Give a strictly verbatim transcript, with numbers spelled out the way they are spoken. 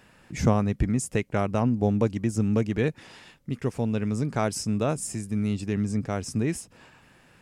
Şu an hepimiz tekrardan bomba gibi, zımba gibi mikrofonlarımızın karşısında, siz dinleyicilerimizin karşısındayız.